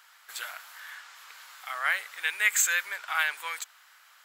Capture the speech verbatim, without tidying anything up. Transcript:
Good job. Alright, in the next segment, I am going to